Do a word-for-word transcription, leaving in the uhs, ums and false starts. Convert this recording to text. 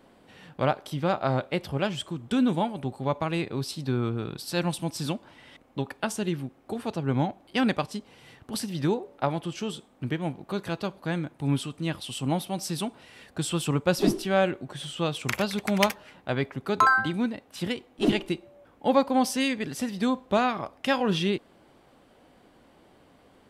Voilà, qui va euh, être là jusqu'au deux novembre. Donc on va parler aussi de ce lancement de saison. Donc installez-vous confortablement et on est parti pour cette vidéo. Avant toute chose, n'oubliez pas mon code créateur pour quand même pour me soutenir sur son lancement de saison, que ce soit sur le pass festival ou que ce soit sur le pass de combat avec le code Limoun Y T. On va commencer cette vidéo par Karol G.